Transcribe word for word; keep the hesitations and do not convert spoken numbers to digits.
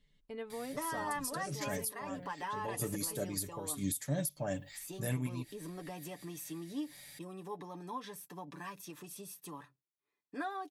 Да, младшая сестра не подарок за твоим столом. Сеня был из многодетной семьи, и у него было множество братьев и сестер. Но